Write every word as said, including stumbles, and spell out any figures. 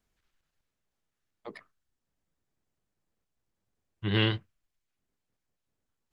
Okay. Hmm.